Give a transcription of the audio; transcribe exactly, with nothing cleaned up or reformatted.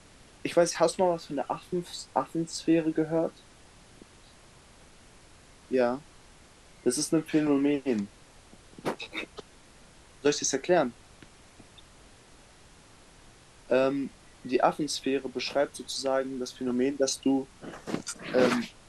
Ich weiß, hast du mal was von der Affen Affensphäre gehört? Ja. Das ist ein Phänomen. Soll ich das erklären? Ähm, die Affensphäre beschreibt sozusagen das Phänomen, dass du ähm,